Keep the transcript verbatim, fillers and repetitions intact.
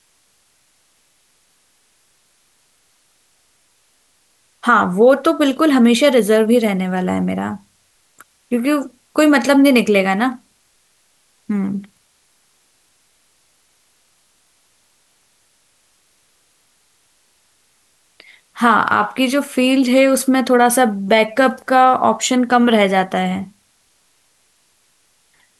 हाँ, वो तो बिल्कुल हमेशा रिजर्व ही रहने वाला है मेरा, क्योंकि कोई मतलब नहीं निकलेगा ना। हम्म। हाँ, आपकी जो फील्ड है उसमें थोड़ा सा बैकअप का ऑप्शन कम रह जाता है।